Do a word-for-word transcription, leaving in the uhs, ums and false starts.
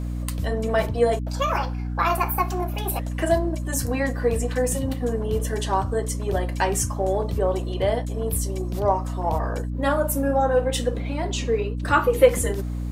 and you might be like, Caroline, why is that stuff in the freezer? Because I'm this weird crazy person who needs her chocolate to be like ice cold to be able to eat it. It needs to be rock hard. Now let's move on over to the pantry. Coffee fixin'.